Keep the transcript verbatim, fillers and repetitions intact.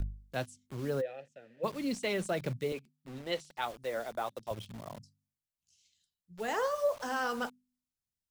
That's really awesome. What would you say is like a big myth out there about the publishing world? Well, um,